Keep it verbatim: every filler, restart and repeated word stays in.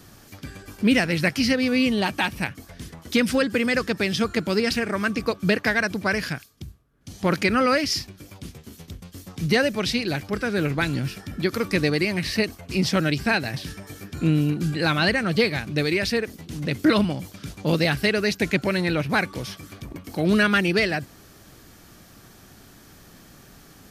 Mira, desde aquí se ve bien la taza. ¿Quién fue el primero que pensó que podía ser romántico ver cagar a tu pareja? Porque no lo es. Ya de por sí, las puertas de los baños yo creo que deberían ser insonorizadas. La madera no llega, debería ser de plomo o de acero de este que ponen en los barcos, con una manivela.